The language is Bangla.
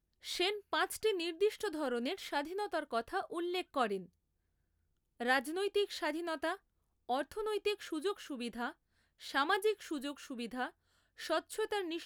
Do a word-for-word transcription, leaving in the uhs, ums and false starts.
সেন পাঁচটি নির্দিষ্ট ধরনের স্বাধীনতার কথা উল্লেখ করেন, রাজনৈতিক স্বাধীনতা, অর্থনৈতিক সুযোগ সুবিধা, সামাজিক সুযোগ সুবিধা, স্বচ্ছতার নিশ্চিত